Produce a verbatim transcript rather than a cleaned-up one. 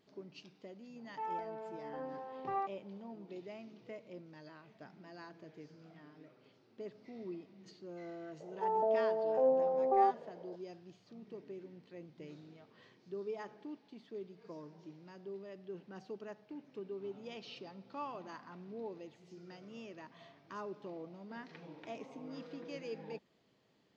concittadina e anziana, è non vedente e malata, malata terminale, per cui sradicarla da una casa dove ha vissuto per un trentennio, dove ha tutti i suoi ricordi, ma, dove, ma soprattutto dove riesce ancora a muoversi in maniera autonoma, eh, significherebbe